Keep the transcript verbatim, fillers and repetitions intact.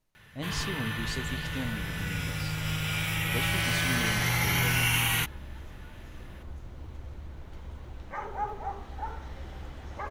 Ansi when tusa tikti n yedrimen-is? D acu i d-issunuren deg waya?